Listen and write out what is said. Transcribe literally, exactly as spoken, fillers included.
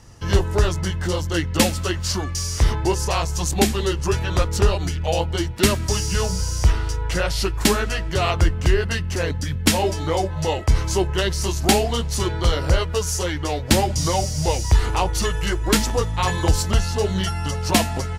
Your friends because they don't stay true. Besides the smoking and drinking, now tell me, are they there for you? Cash or credit, gotta get it, can't be broke no more. So gangsters rolling to the heavens, say don't roll no more. Out to get rich, but I'm no snitch, no need to drop a